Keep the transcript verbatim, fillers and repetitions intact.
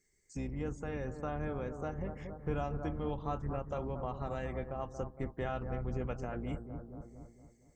Serious है, ऐसा है वैसा है। फिर अंतिम में वो हाथ हिलाता हुआ बाहर आएगा कि आप सबके प्यार ने मुझे बचा लिया।